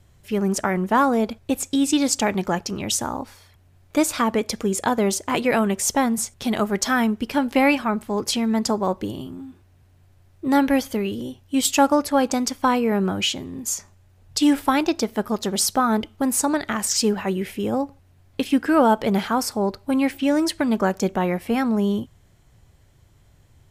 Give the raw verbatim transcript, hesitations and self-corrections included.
feelings are invalid, it's easy to start neglecting yourself. This habit to please others at your own expense can over time become very harmful to your mental well-being. Number three, you struggle to identify your emotions. Do you find it difficult to respond when someone asks you how you feel? If you grew up in a household when your feelings were neglected by your family,